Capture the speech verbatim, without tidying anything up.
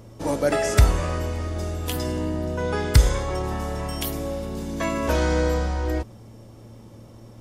Wabariki sana.